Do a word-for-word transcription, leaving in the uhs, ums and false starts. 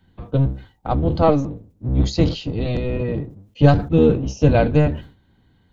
Bakın ya bu tarz yüksek e, fiyatlı hisselerde